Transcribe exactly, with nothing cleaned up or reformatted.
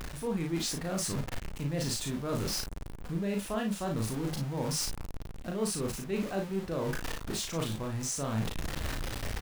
Before he reached the castle, he met his two brothers, who made fine fun of the wooden horse, and also of the big ugly dog which trotted by his side.